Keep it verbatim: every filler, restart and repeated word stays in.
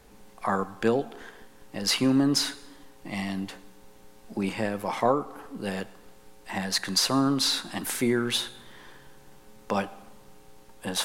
are built as humans, and we have a heart that has concerns and fears, but as